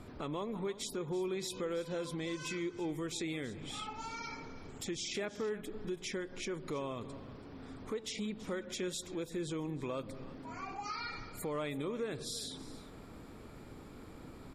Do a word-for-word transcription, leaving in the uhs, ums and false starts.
among which the Holy Spirit has made you overseers, to shepherd the church of God, which he purchased with his own blood. For I know this,